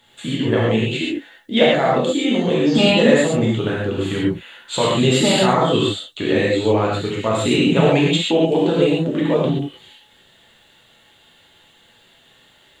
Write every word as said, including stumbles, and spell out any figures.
filho realmente, e acaba que não, eles não se interessam muito, né, pelo filme. Só que nesses casos, que é isolados que eu te passei, realmente tocou também um público adulto.